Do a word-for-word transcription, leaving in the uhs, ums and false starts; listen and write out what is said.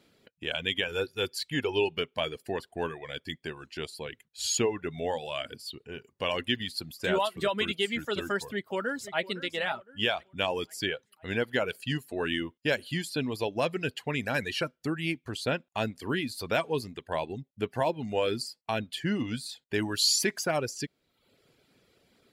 Yeah, and again, that, that's skewed a little bit by the fourth quarter when I think they were just like so demoralized. But I'll give you some stats. Do you want, do you want me to give you for the first quarter. three quarters? Three I can dig it out. Yeah, now let's see it. I mean, I've got a few for you. Yeah, Houston was eleven to twenty-nine. They shot thirty-eight percent on threes, so that wasn't the problem. The problem was on twos, they were six out of six.